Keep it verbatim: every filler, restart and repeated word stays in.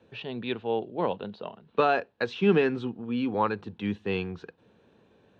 beautiful world and so on. But as humans, we wanted to do things